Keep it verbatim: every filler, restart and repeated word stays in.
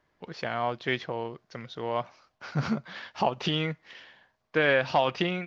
我想要追求怎么说，好听，对，好听，